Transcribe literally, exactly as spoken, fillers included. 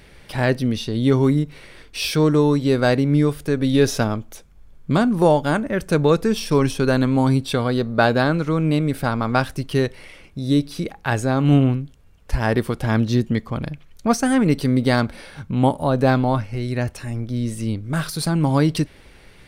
کج میشه، یهویی شل و یه وری میفته به یه سمت. من واقعا ارتباط شل شدن ماهیچه های بدن رو نمیفهمم وقتی که یکی ازمون تعریف و تمجید میکنه. واسه همینه که میگم ما آدما حیرت انگیزیم، مخصوصا ماهایی که